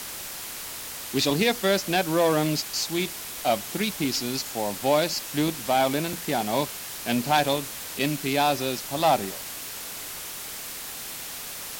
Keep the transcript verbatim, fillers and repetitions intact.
We shall hear first Ned Rorem's suite of three pieces for voice, flute, violin, and piano, entitled In Piazza's Palladio.